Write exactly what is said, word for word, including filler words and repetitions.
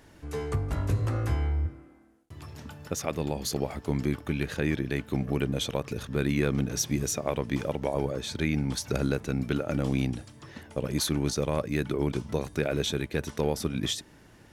أسعد الله صباحكم بكل خير. إليكم أولى النشرات الإخبارية من إس بي إس عربي أربعة وعشرين مستهلة بالعناوين. رئيس الوزراء يدعو للضغط على شركات التواصل الاجتماعي